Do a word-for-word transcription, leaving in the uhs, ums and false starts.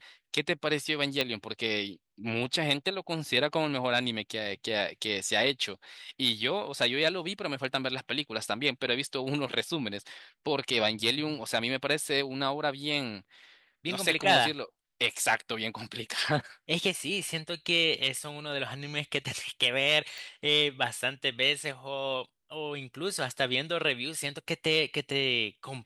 ¿Qué te pareció Evangelion? Porque mucha gente lo considera como el mejor anime que, ha- que, ha- que se ha hecho. Y yo, o sea, yo ya lo vi, pero me faltan ver las películas también, pero he visto unos resúmenes. Porque Evangelion, o sea, a mí me parece una obra bien, Bien no sé cómo complicada. decirlo, exacto, bien complicada. Es que sí, siento que eh, son uno de los animes que tenés que ver eh, bastantes veces o, o incluso hasta viendo reviews, siento que te, que te